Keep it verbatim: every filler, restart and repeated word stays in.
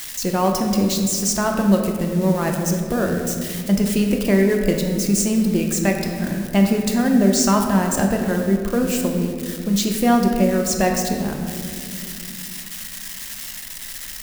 Did all temptations to stop and look at the new arrivals of birds, and to feed the carrier pigeons who seemed to be expecting her, and who turned their soft eyes up at her reproachfully when she failed to pay her respects to them.